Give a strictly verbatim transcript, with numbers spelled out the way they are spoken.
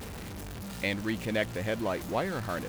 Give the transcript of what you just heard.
and reconnect the headlight wire harness.